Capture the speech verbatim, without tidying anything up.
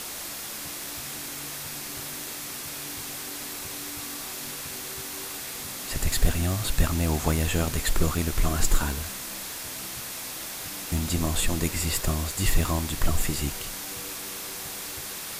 Cette expérience permet aux voyageurs d'explorer le plan astral, une dimension d'existence différente du plan physique.